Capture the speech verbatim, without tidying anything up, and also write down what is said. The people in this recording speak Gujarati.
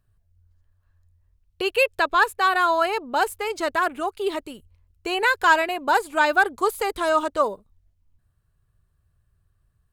ટિકિટ તપાસનારાઓએ બસને જતાં રોકી હતી, તેના કારણે બસ ડ્રાઈવર ગુસ્સે થયો હતો.